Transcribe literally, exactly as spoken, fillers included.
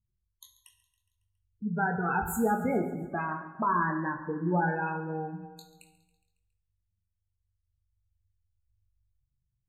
Ìbàdàn àti Abẹ́òkúta pààlà pẹ̀lú ara wọn.